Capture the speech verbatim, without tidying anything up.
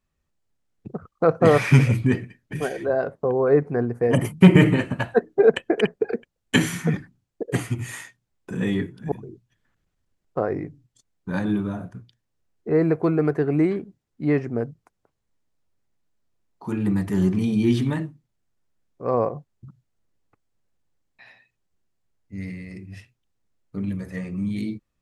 لا، فوقتنا اللي فاتت. طيب. طيب. السؤال اللي بعده. ايه اللي كل ما تغليه يجمد؟ كل ما تغليه يجمد. اه. إيه، كل ما تغليه